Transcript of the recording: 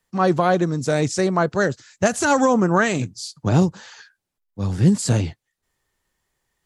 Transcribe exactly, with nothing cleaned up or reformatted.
my vitamins and I say my prayers. That's not Roman Reigns. Well, well, Vince, I,